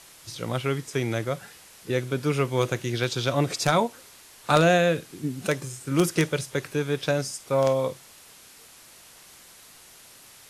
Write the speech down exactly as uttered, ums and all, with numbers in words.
że masz robić co innego. I jakby dużo było takich rzeczy, że on chciał, ale tak z ludzkiej perspektywy często